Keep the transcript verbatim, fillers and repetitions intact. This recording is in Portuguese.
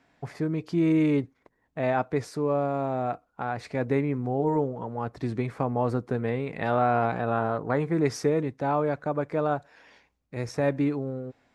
Um filme que é, a pessoa, acho que é a Demi Moore, um- uma atriz bem famosa também, ela, ela vai envelhecendo e tal, e acaba que ela recebe um